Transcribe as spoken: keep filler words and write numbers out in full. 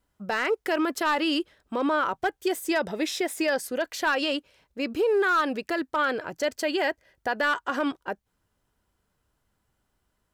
ब्याङ्क्कर्मचारी मम अपत्यस्य भविष्यस्य सुरक्षायै विभिन्नान् विकल्पान् अचर्चयत् तदा अहम् अतीव चिन्तितः अभवम्।